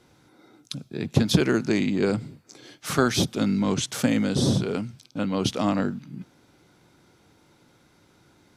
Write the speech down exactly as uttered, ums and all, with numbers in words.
considered the uh, first and most famous uh, and most honored